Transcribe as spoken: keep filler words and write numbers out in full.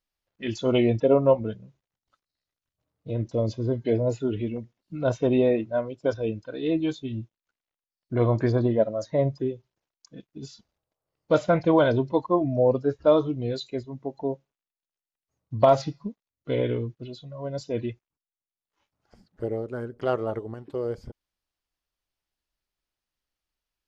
El sobreviviente era un hombre, ¿no? Y entonces empiezan a surgir un- una serie de dinámicas ahí entre ellos y luego empieza a llegar más gente. E- Es bastante buena, es un poco humor de Estados Unidos que es un poco básico, pero, pero es una buena serie. Pero la- claro, el argumento es